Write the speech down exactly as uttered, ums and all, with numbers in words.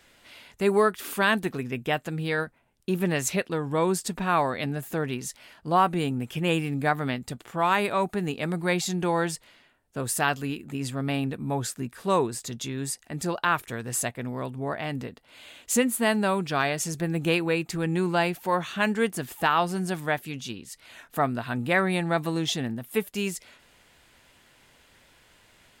They worked frantically to get them here, even as Hitler rose to power in the thirties, lobbying the Canadian government to pry open the immigration doors, though sadly these remained mostly closed to Jews until after the Second World War ended. Since then, though, Jayas has been the gateway to a new life for hundreds of thousands of refugees, from the Hungarian Revolution in the fifties